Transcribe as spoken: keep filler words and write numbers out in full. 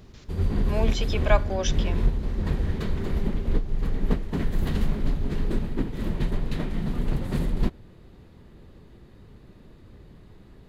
Мультики про кошки.